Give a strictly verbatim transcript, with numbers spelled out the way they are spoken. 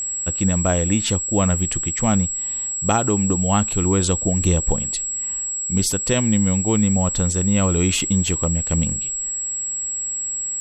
lakini ambaye licha kuwa na vitu kichwani bado mdomo wake uliweza kuongea point. mister Tem ni miongoni mwa Watanzania walioishi nje kwa miaka mingi.